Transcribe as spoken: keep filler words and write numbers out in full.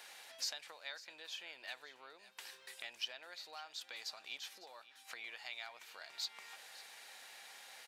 central air conditioning in every room, and generous lounge space on each floor for you to hang out with friends.